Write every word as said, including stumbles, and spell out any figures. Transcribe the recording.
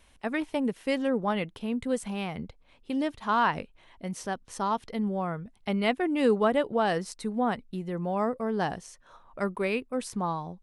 Everything the fiddler wanted came to his hand. He lived high, and slept soft and warm, and never knew what it was to want either more or less, or great or small.